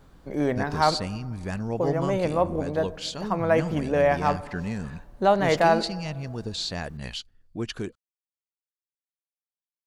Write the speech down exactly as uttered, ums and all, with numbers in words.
อื่นนะครับผมยังไม่เห็นว่าผมจะทำอะไรผิดเลยครับแล้วไหนจะ